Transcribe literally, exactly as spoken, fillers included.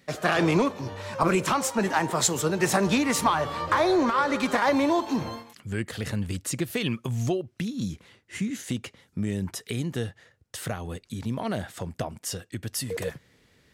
Vielleicht drei Minuten. Aber die tanzt man nicht einfach so, sondern das sind jedes Mal einmalige drei Minuten. Wirklich ein witziger Film. Wobei, häufig müssen eher die Frauen ihre Männer vom Tanzen überzeugen.